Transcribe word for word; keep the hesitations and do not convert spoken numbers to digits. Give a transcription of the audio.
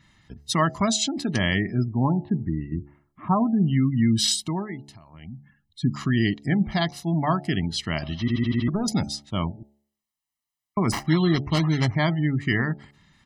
So our question today is going to be, how do you use storytelling to create impactful marketing strategy for your business? So oh, it's really a pleasure to have you here.